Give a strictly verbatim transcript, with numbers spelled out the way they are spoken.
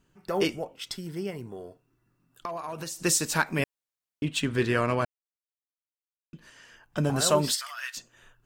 don't it, watch T V anymore. Oh, oh, this this attacked me on a YouTube video, and I went, and then I the song always... started.